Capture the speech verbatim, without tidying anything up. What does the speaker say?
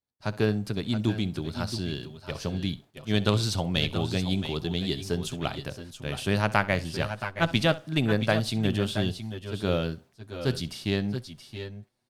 它跟这个印度病毒它是表兄弟，因为都是从美国跟英国这边衍生出来的，对，所以它大概是这样。那比较令人担心的就是这个这几天这几天